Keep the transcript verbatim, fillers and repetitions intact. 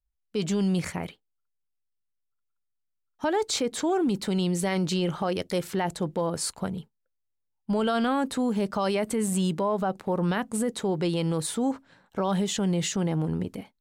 به جون میخریم. حالا چطور میتونیم زنجیرهای غفلت رو باز کنیم؟ مولانا تو حکایت زیبا و پرمغز توبه نصوح راهش رو نشونمون میده.